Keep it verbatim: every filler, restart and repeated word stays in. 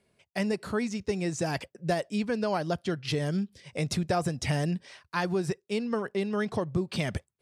And the crazy thing is, Zach, that even though I left your gym in two thousand ten, I was in, Mar- in Marine Corps boot camp